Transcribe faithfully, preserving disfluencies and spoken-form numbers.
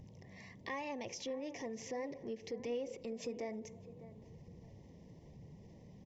I am extremely concerned with today's incident.